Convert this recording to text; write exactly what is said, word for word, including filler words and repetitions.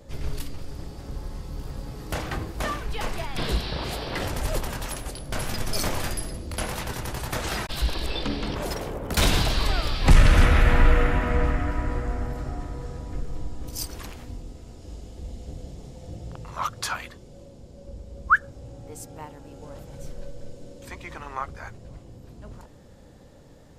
Loctite. This better be worth it. Think you can unlock that?